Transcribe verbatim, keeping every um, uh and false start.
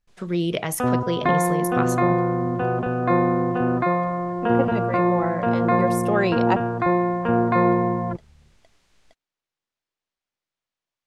to read as quickly and easily as possible. I couldn't agree more. And your story